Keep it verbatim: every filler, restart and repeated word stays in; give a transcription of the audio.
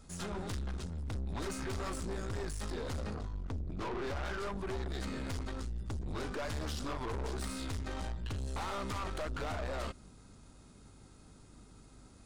Мысли нас не вместе, но в реальном времени мы, конечно, врозь. Она такая